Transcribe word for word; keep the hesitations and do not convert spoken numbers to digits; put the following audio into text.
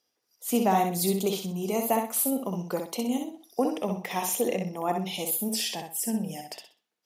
Sie war im südlichen Niedersachsen um Göttingen und um Kassel im Norden Hessens stationiert.